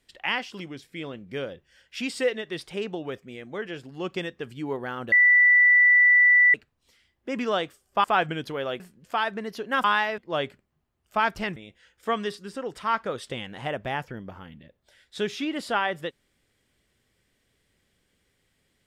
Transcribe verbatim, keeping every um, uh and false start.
Ashley was feeling good. She's sitting at this table with me, and we're just looking at the view around us. Like, maybe like five, five minutes away, like five minutes, not five, like five, ten me from this, this little taco stand that had a bathroom behind it. So she decides that